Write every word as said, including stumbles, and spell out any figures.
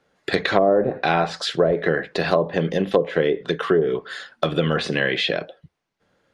Picard asks Riker to help him infiltrate the crew of the mercenary ship.